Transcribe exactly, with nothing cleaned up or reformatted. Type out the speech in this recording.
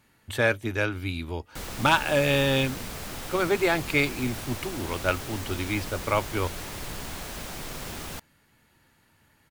concerti dal vivo, ma eh, come vedi anche il futuro dal punto di vista proprio